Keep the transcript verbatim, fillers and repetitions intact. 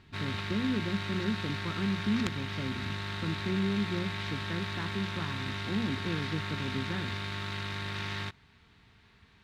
There's only destination for unbeatable savings, from premium gifts to show-stopping flowers and irresistible desserts.